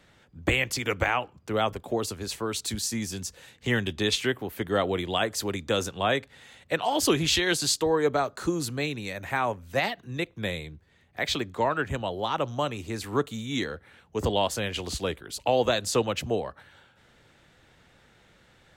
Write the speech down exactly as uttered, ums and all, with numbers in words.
bantied about throughout the course of his first two seasons here in the district. We'll figure out what he likes, what he doesn't like. And also he shares his story about Kuzmania and how that nickname actually garnered him a lot of money his rookie year with the Los Angeles Lakers. All that and so much more.